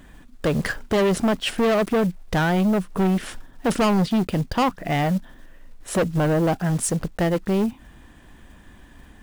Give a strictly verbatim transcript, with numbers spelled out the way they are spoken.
think there is much fear of your dying of grief, as long as you can talk, Anne," said Marilla unsympathetically.